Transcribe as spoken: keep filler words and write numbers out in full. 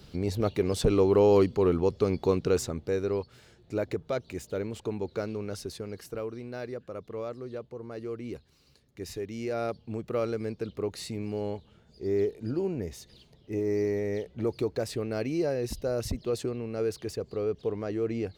misma que no se logró hoy por el voto en contra de San Pedro Tlaquepaque. Estaremos convocando una sesión extraordinaria para aprobarlo ya por mayoría, que sería muy probablemente el próximo eh, lunes. Eh, lo que ocasionaría esta situación una vez que se apruebe por mayoría